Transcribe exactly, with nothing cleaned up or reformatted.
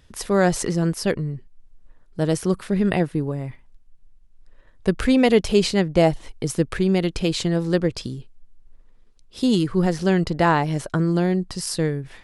for us is uncertain. Let us look for him everywhere. The premeditation of death is the premeditation of liberty. He who has learned to die has unlearned to serve.